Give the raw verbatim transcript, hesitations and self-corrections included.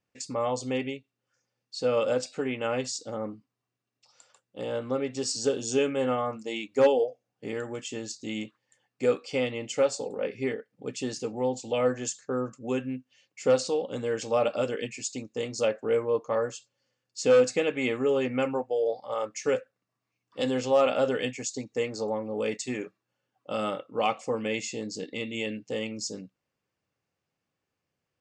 miles maybe. So that's pretty nice. Um, and let me just zo zoom in on the goal here, which is the Goat Canyon Trestle right here, which is the world's largest curved wooden trestle, and there's a lot of other interesting things like railroad cars. So it's going to be a really memorable um, trip, and there's a lot of other interesting things along the way too, uh, rock formations and Indian things and